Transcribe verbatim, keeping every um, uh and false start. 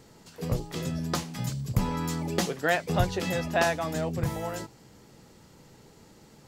Focus. With Grant punching his tag on the opening morning.